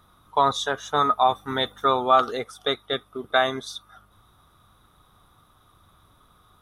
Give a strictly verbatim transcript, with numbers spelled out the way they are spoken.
Construction of metro was expected to times.